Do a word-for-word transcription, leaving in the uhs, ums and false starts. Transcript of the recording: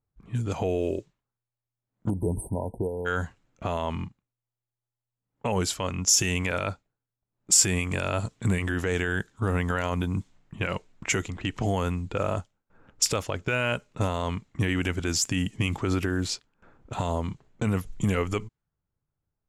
you know, the whole redemption arc there. Um, always fun seeing uh seeing uh an angry Vader running around and, you know, choking people and uh, stuff like that. Um, you know, even if it is the, the Inquisitors, um, and if, you know, the